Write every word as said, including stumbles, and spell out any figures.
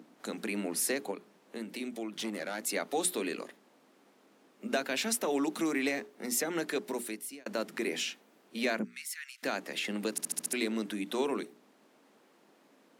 În primul secol, în timpul generației apostolilor? Dacă așa stau lucrurile, înseamnă că profeția a dat greș, iar mesianitatea și învățăturile Mântuitorului